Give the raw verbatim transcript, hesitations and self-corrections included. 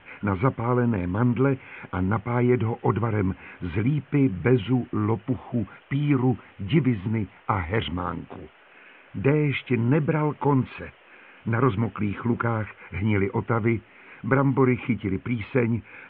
na zapálené mandle a napájet ho odvarem z lípy, bezu, lopuchu, píru, divizny a heřmánku. Déšť nebral konce. Na rozmoklých lukách hnily otavy, brambory chytily plíseň,